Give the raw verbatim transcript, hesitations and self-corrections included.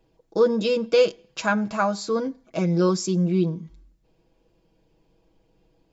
Oon Jin Teik, Cham Tao Soon, and Loh Sin Yun.